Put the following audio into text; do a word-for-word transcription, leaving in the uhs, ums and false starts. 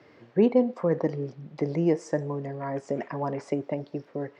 reading for the, the Leo Sun, Moon, and Rising. I want to say thank you for